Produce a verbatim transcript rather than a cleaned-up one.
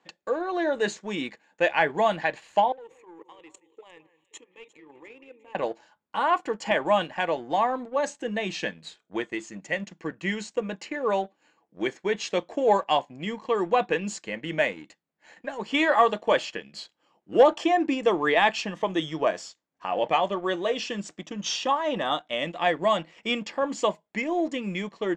Earlier this week, that Iran had followed through on its plan to make uranium metal after Tehran had alarmed Western nations with its intent to produce the material with which the core of nuclear weapons can be made. Now, here are the questions. What can be the reaction from the U S? How about the relations between China and Iran in terms of building nuclear